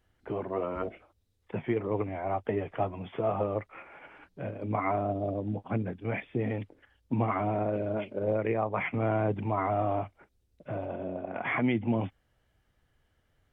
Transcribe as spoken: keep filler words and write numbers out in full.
سفير الأغنية العراقية كاظم الساهر، مع مهند محسن، مع رياض أحمد، مع حميد منصور.